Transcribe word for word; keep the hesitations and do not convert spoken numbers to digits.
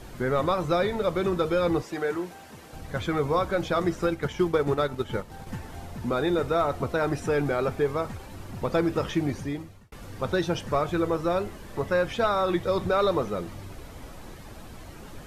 במאמר זין רבנו מדבר על נושאים אלו, כאשר מבואר כאן שעם ישראל קשור באמונה הקדושה. מעניין לדעת מתי עם ישראל מעל הטבע, מתי מתרחשים ניסים, מתי יש השפעה של המזל, מתי אפשר להתעלות מעל המזל.